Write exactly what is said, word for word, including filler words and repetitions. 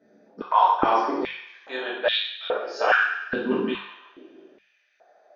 The podcast given back the site that would be